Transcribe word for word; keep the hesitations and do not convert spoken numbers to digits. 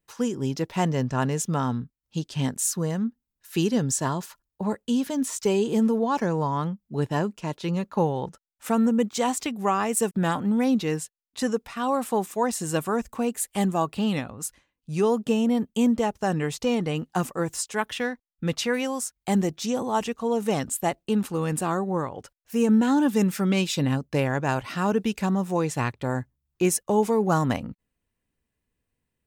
completely dependent on his mom. He can't swim, feed himself, or even stay in the water long without catching a cold. From the majestic rise of mountain ranges to the powerful forces of earthquakes and volcanoes, you'll gain an in-depth understanding of Earth's structure, materials, and the geological events that influence our world. The amount of information out there about how to become a voice actor is overwhelming.